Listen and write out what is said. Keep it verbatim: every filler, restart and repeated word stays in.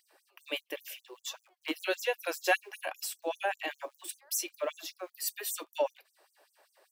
di mettere fiducia. L'ideologia transgender a scuola è un abuso psicologico che spesso porta